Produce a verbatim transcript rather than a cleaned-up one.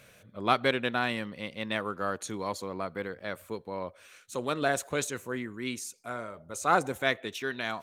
A lot better than I am in, in that regard too. Also a lot better at football. So one last question for you, Reese. Uh, besides the fact that you're now